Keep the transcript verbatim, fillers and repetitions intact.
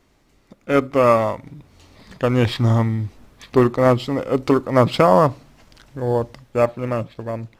это, конечно, только, нач... только начало, вот, я понимаю, что вам